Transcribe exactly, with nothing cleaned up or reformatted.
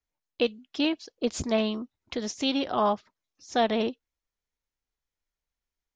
It gives its name to the city of Surrey.